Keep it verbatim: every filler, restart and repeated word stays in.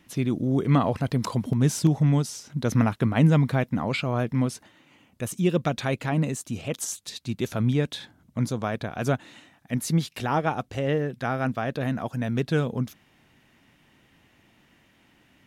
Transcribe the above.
C D U immer auch nach dem Kompromiss suchen muss, dass man nach Gemeinsamkeiten Ausschau halten muss, dass ihre Partei keine ist, die hetzt, die diffamiert und so weiter. Also ein ziemlich klarer Appell daran weiterhin auch in der Mitte und